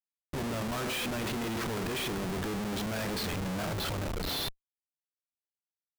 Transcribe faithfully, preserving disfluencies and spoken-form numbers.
in the March nineteen eighty-four edition of the Good News magazine, and that was when it was